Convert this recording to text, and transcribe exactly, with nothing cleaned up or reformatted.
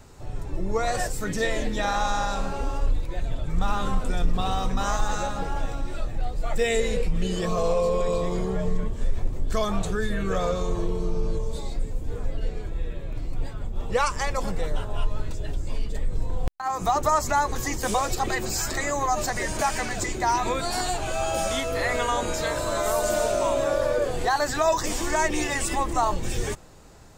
West Virginia, Mountain Mama, take me home, country roads. Ja, en nog een keer. Nou, wat was nou precies de boodschap? Even schreeuwen, want ze hebben hier takkenmuziek aan. Moet niet Engeland zeggen, maar wel Schotland. Ja, dat is logisch, we zijn hier in Schotland.